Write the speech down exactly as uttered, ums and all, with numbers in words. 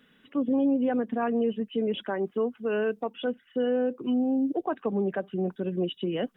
To zmieni diametralnie życie mieszkańców poprzez układ komunikacyjny, który w mieście jest.